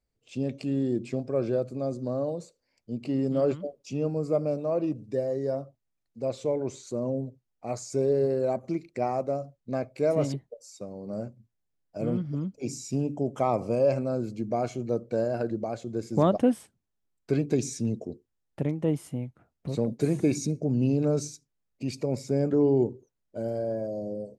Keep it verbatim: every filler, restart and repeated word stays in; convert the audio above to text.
tinha que tinha um projeto nas mãos em que nós Uhum. não tínhamos a menor ideia da solução a ser aplicada naquela Sim. situação, né? Eram Uhum. trinta e cinco cavernas debaixo da terra, debaixo desses ba- Quantas? trinta e cinco. Trinta e cinco. São trinta e Putz. cinco minas que estão sendo